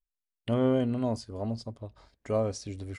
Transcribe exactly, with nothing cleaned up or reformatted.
Ouais, ouais, ouais, non, non, c'est vraiment sympa. Tu vois, si je devais